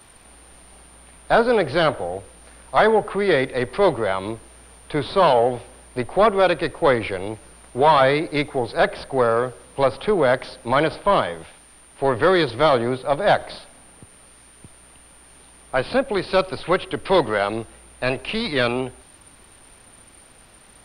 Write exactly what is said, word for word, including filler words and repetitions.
As an example, I will create a program to solve the quadratic equation y equals x squared plus two x minus five for various values of x. I simply set the switch to program and key in